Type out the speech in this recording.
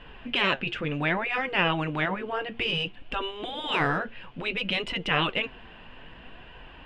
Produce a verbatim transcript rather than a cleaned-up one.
gap between where we are now and where we want to be, the more we begin to doubt and